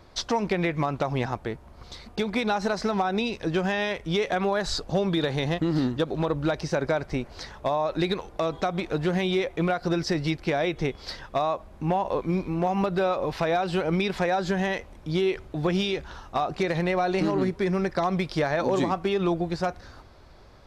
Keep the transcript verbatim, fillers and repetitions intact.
Strong candidate मानता हूं यहाँ पे, क्योंकि नासिर असलम वानी जो हैं ये एमओएस होम भी रहे हैं जब उमर अब्दुल्ला की सरकार थी, आ, लेकिन तब जो हैं ये इमराकदल से जीत के आए थे। मोहम्मद फयाज जो अमीर फयाज जो हैं ये वही आ, के रहने वाले हैं और वहीं पे इन्होंने काम भी किया है और वहाँ पे ये लोगों के साथ